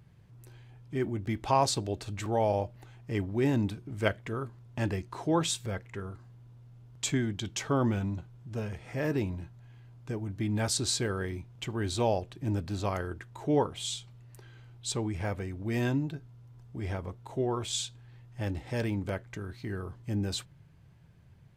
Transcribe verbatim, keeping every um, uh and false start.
it would be possible to draw a wind vector and a course vector to determine the heading that would be necessary to result in the desired course. So we have a wind, we have a course, and heading vector here in this.